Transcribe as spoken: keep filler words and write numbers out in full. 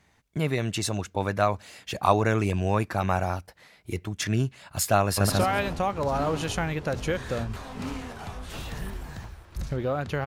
Neviem, či som už povedal, že Aurel je môj kamarát. Je tučný a stále sa... Sorry, I didn't talk a lot. I was just trying to get that drift done. Here we go, enter